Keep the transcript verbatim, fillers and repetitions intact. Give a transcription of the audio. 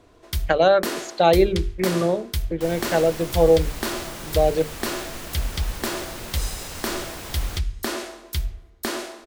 খেলার স্টাইল ভিন্ন, দুজনের খেলার যে ধরন বা যে